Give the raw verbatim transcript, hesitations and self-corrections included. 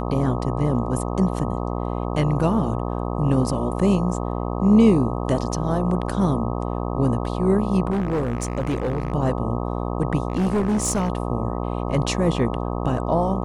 down to them was infinite, and God, who knows all things, knew that a time would come when the pure Hebrew words of the Old Bible would be eagerly sought for and treasured by all